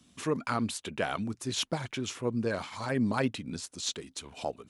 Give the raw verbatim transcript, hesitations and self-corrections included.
from Amsterdam with dispatches from their High Mightiness the States of Holland.